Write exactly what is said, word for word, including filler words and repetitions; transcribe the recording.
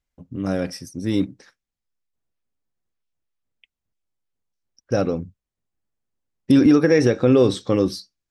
No debe existir. Sí, claro. Y, y lo que te decía con los, con los